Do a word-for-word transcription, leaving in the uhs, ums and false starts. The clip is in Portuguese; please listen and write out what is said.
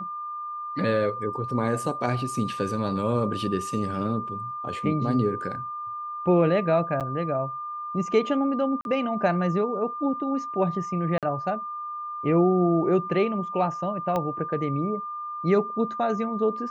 É, eu curto mais essa parte, assim, de fazer manobra, de descer em rampa. Acho muito Entendi. maneiro, cara. Pô, legal, cara, legal. No skate eu não me dou muito bem, não, cara, mas eu, eu curto o esporte, assim, no geral, sabe? Eu, eu treino musculação e tal, vou pra academia, e eu curto fazer uns outros